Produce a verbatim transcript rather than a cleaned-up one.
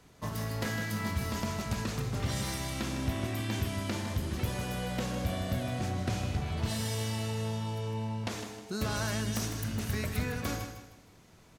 Lines, figure